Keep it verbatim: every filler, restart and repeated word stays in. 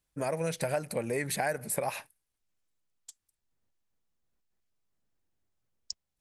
معروف إن أنا اشتغلت ولا إيه، مش عارف بصراحة.